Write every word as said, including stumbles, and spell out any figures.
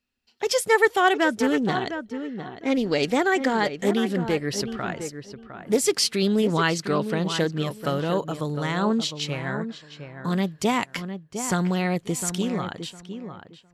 I just never thought about doing that. About doing that. Anyway, then I got anyway, then an, even, got bigger an even bigger surprise. This extremely this wise extremely girlfriend wise showed me a photo of a lounge, of a lounge chair, chair on a deck, on a deck somewhere at this ski lodge. Ski lodge.